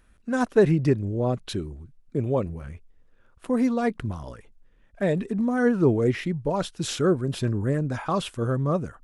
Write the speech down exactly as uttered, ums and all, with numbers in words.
Not that he didn't want to, in one way, for he liked Molly, and admired the way she bossed the servants and ran the house for her mother.